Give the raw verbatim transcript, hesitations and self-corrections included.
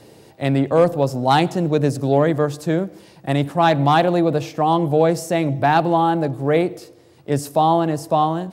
And the earth was lightened with His glory, verse two. And He cried mightily with a strong voice, saying, Babylon the great is fallen, is fallen.